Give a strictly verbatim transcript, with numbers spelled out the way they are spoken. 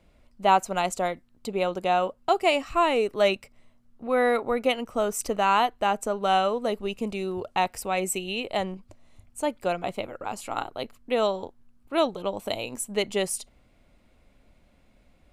that's when I start to be able to go, okay, hi, like, we're we're getting close to that. That's a low. Like, we can do X, Y, Z. And it's like, go to my favorite restaurant. Like, real, real little things that just